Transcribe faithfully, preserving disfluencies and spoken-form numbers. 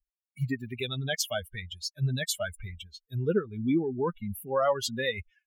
he did it again on the next five pages and the next five pages. And literally, we were working four hours a day